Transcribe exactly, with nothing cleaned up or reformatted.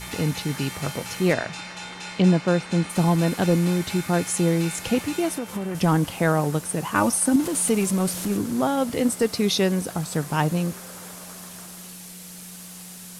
into the purple tier. In the first installment of a new two-part series, K P B S reporter John Carroll looks at how some of the city's most beloved institutions are surviving